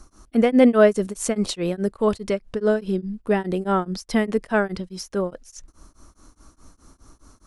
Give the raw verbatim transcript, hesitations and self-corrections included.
and then the noise of the sentry on the quarter-deck below him, grounding arms, turned the current of his thoughts.